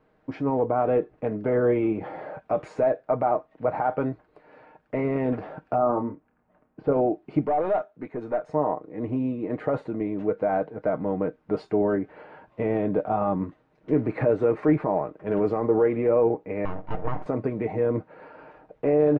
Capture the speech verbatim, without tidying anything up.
emotional about it and very upset about what happened. And um, so he brought it up because of that song, and he entrusted me with that at that moment, the story, and um, because of Free Fallin', and it was on the radio, and something to him. And